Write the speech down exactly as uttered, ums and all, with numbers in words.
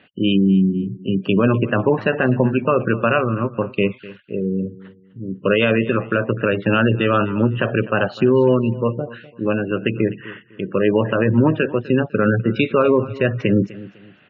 y, y que bueno, que tampoco sea tan complicado de prepararlo, ¿no? Porque eh, por ahí a veces los platos tradicionales llevan mucha preparación y cosas, y bueno, yo sé que, que por ahí vos sabés mucho de cocina, pero necesito algo que sea sencillo,